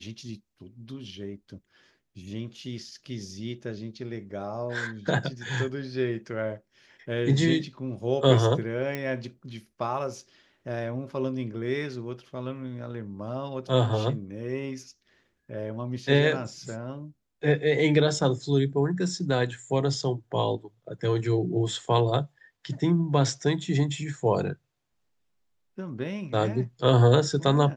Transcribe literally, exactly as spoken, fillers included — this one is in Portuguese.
gente de todo jeito. Gente esquisita, gente legal, gente de todo jeito, é. É, E de... gente com roupa Aham. estranha, de, de falas, é, um falando inglês, o outro falando em alemão, outro falando Aham. chinês, é uma É, miscigenação. é, é- é engraçado, Floripa é a única cidade fora São Paulo, até onde eu ouço falar, que tem bastante gente de fora, Também, sabe? é, Aham, você tá na,